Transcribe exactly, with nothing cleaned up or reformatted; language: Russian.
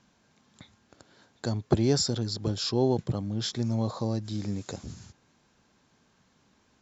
компрессор из большого промышленного холодильника